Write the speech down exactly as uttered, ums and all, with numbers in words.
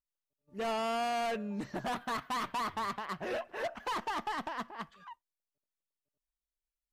Yan!